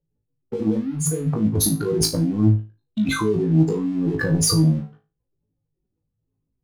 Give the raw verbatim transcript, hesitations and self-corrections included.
Organista y compositor español, hijo de Antonio de Cabezón.